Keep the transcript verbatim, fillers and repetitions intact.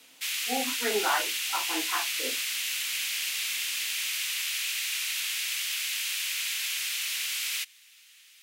All string lights are fantastic.